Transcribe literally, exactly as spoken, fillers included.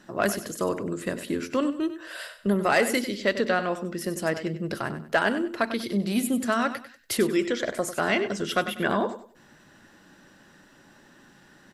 Da weiß ich, das dauert ungefähr vier Stunden und dann weiß ich, ich hätte da noch ein bisschen Zeit hinten dran. Dann packe ich in diesen Tag theoretisch etwas rein, also schreibe ich mir auf.